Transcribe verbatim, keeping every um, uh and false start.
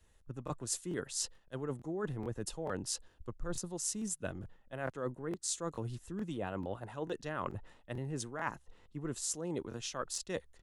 But the buck was fierce, and would have gored him with its horns, but Percival seized them, and after a great struggle he threw the animal and held it down, and in his wrath he would have slain it with a sharp stick.